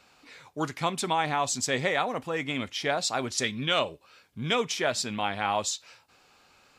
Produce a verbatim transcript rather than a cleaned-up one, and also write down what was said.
were to come to my house and say, hey, I want to play a game of chess, I would say, no, no chess in my house.